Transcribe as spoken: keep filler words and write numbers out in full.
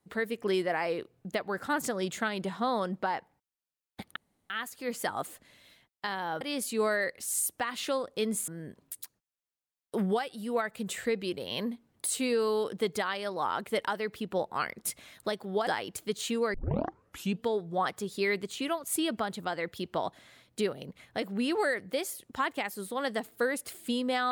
perfectly that I that we're constantly trying to hone. But ask yourself, uh, what is your special insight, what you are contributing to the dialogue that other people aren't? Like what light that you are people want to hear that you don't see a bunch of other people doing. Like we were, this podcast was one of the first female